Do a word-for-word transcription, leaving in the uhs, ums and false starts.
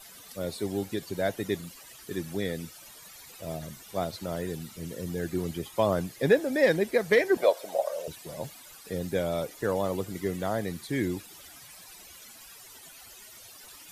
Uh, so we'll get to that. They did they did win uh, last night, and, and, and they're doing just fine. And then the men, they've got Vanderbilt tomorrow as well. And uh, Carolina looking to go nine and two.